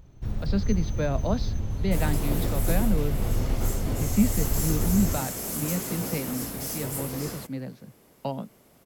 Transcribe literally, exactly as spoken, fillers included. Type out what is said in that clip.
Og så skal de spørge os, hver gang de ønsker at gøre noget. Det sidste lyder umiddelbart mere tiltalende, så det siger Morten Messerschmidt altså. Og